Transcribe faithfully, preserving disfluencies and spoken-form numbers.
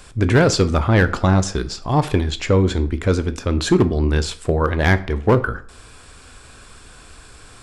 The dress of the higher classes often is chosen because of its unsuitableness for an active worker.